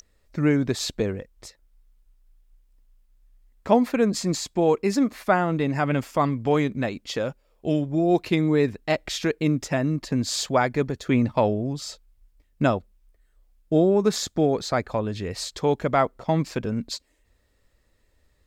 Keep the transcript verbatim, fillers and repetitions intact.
through the Spirit. Confidence in sport isn't found in having a flamboyant nature or walking with extra intent and swagger between holes. No, all the sports psychologists talk about confidence